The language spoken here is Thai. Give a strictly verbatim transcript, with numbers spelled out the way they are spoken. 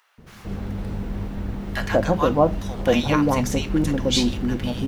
แต่ถ้าเกิดว่าผมพยายามเซ็กซี่มันจะดูชีพนะพี่